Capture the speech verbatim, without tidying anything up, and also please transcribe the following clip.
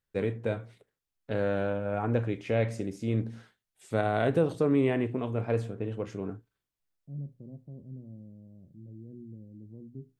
مارجريتا، آه عندك ريتشاك، سيليسين. فانت تختار مين يعني يكون افضل حارس في تاريخ برشلونة؟ انا بصراحه انا ميال لفالديز.